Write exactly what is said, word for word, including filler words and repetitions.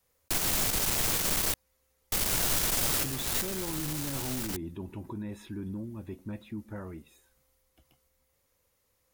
C'est le seul enlumineur anglais dont on connaisse le nom avec Matthew Paris.